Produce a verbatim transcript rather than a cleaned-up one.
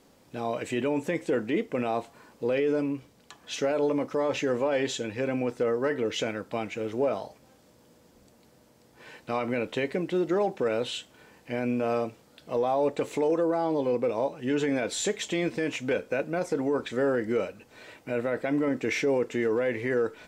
Now if you don't think they're deep enough, lay them, straddle them across your vise and hit them with a regular center punch as well. Now I'm going to take them to the drill press and uh, allow it to float around a little bit using that sixteenth inch bit. That method works very good. Matter of fact, I'm going to show it to you right here